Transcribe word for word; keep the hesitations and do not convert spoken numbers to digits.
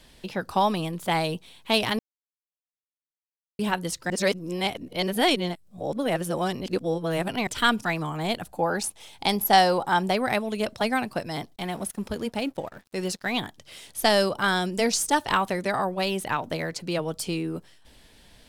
make her call me and say, hey, I we have this grant and it's a time frame on it, of course. And so um, they were able to get playground equipment, and it was completely paid for through this grant. So um, there's stuff out there. There are ways out there to be able to